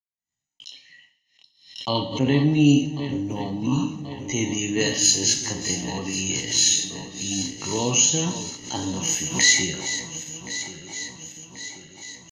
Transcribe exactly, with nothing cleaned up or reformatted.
El Premi Nomi té diverses categories, inclosa en la ficció.